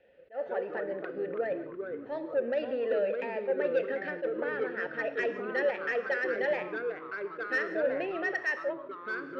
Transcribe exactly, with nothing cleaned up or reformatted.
แล้วขอรีฟันเงินคืนด้วยห้องคุณไม่ดีเลยแอร์ก็ไม่เย็นข้างๆเป็นบ้ามหาภัยไออยู่นั่นแหละไอจามอยู่นั่นแหละฮะคุณไม่มีมาตรการตัว